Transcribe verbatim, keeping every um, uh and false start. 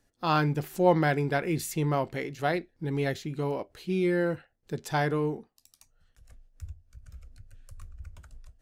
on the formatting.html page, right? Let me actually go up here, the title.